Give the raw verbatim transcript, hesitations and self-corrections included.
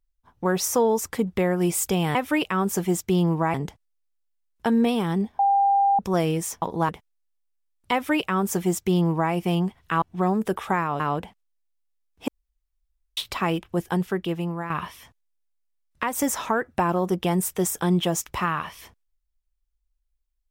where souls could barely stand, every ounce of his being rend. A man, blaze out loud. Every ounce of his being writhing out roamed the crowd, his tight with unforgiving wrath, as his heart battled against this unjust path.